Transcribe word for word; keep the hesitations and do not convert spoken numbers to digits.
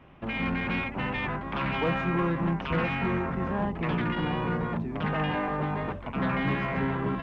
What you wouldn't trust me, cause I gave my love too fast. I promise to